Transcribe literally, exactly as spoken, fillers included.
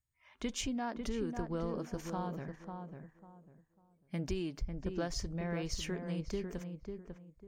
Did she not Did do she not the will do of the, the Father? Of the Father? Indeed, Indeed, the Blessed Mary the Blessed certainly Mary did, certainly the, did the